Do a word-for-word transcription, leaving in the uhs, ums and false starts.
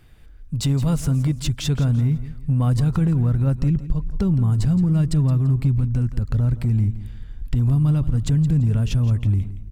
जेव्हा संगीत शिक्षकाने माझ्याकडे वर्गातील फक्त माझ्या मुलाच्या वागणुकीबद्दल तक्रार केली तेव्हा मला प्रचंड निराशा वाटली.